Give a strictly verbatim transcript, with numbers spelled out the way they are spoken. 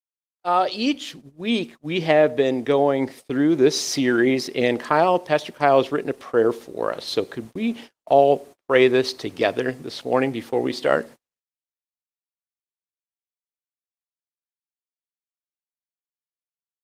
Uh, each week we have been going through this series, and Kyle, Pastor Kyle has written a prayer for us. So could we all pray this together this morning before we start?